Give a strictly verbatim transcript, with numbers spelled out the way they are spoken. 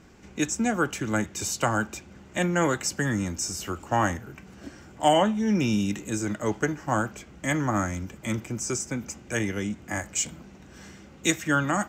It's never too late to start, and no experience is required. All you need is an open heart and mind and consistent daily action. If you're not